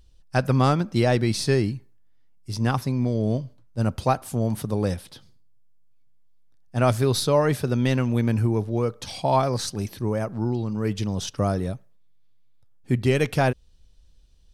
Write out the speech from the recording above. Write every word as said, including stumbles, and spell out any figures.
At the moment, the A B C is nothing more than a platform for the left. And I feel sorry for the men and women who have worked tirelessly throughout rural and regional Australia, who dedicated